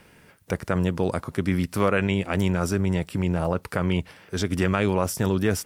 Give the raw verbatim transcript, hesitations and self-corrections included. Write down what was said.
tak tam nebol ako keby vytvorený ani na zemi nejakými nálepkami, že kde majú vlastne ľudia